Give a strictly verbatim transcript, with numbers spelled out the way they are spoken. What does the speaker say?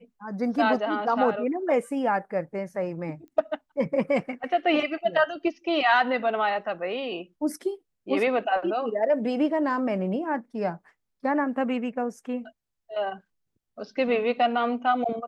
हाँ, जिनकी बुद्धि शाहजहां, कम होती है शाहरुख। ना वो ऐसे ही याद करते हैं सही में। अच्छा, तो ये भी बता दो किसकी याद में बनवाया था भाई। उसकी ये भी बता उसकी दो। थी यार, अब बीवी का नाम मैंने नहीं याद किया। क्या नाम था बीवी का उसकी? अ, उसकी बीवी का नाम था मुम